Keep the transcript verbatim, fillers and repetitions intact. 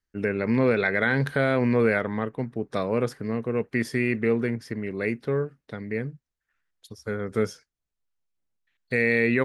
El de la- uno de la granja, uno de armar computadoras, que no me acuerdo, P C Building Simulator también. Entonces, entonces, eh, yo